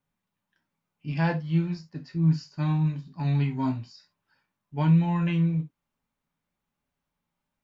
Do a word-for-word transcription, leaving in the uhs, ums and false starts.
He had used the two stones only once, one morning.